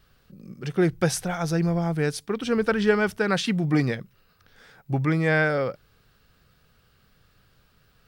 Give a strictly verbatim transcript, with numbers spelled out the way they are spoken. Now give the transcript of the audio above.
řekl bych, pestrá a zajímavá věc, protože my tady žijeme v té naší bublině. Bublině